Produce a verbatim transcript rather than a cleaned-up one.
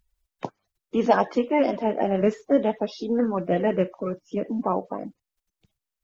Dieser Artikel enthält eine Liste der verschiedenen Modelle der produzierten Baureihen.